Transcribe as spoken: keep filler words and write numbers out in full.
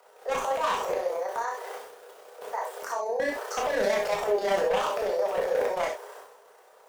แล้วเขาด่าคนอื่นแล้วก็แบบเขาเขาเป็นหนูอย่างแกคนเดียวหรือว่าเขาเป็นหนูอย่างคนอื่นด้วย